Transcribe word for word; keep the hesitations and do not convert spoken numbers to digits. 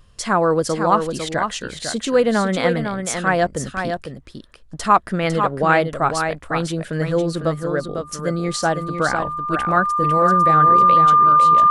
Tower was a tower lofty was a structure, lofty structure situated on situated an eminence high up in the high peak. Up in the peak. The top commanded top a wide prospect, prospect ranging from the hills above the Ribble to the near side of the Brow, which marked the northern boundary of ancient Mercia.